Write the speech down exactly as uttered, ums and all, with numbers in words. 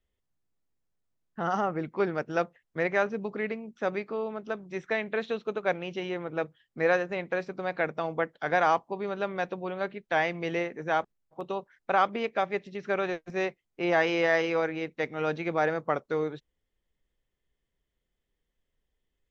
हाँ हाँ बिल्कुल, मतलब मेरे ख्याल से बुक रीडिंग सभी को, मतलब जिसका इंटरेस्ट है उसको तो करनी चाहिए। मतलब मेरा जैसे इंटरेस्ट है तो मैं करता हूँ, बट अगर आपको भी, मतलब मैं तो बोलूंगा कि टाइम मिले जैसे आपको तो, पर आप भी एक काफी अच्छी चीज करो, जैसे ए आई ए आई और ये टेक्नोलॉजी के बारे में पढ़ते हो।